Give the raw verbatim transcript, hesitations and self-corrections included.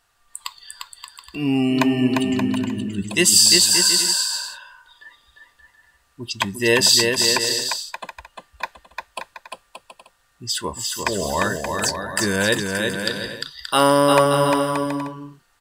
Mm, this, this, this, this. We can do this, this, this. These to a four. Good. Good. Um.